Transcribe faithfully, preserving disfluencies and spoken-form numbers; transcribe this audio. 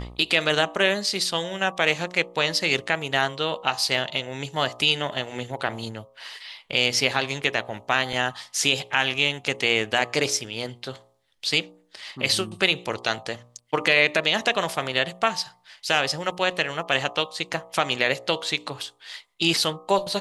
y que en verdad prueben si son una pareja que pueden seguir caminando hacia en un mismo destino, en un mismo camino. Eh, si es alguien que te acompaña, si es alguien que te da crecimiento, ¿sí? Es Ujú. súper importante, porque también hasta con los familiares pasa. O sea, a veces uno puede tener una pareja tóxica, familiares tóxicos, y son cosas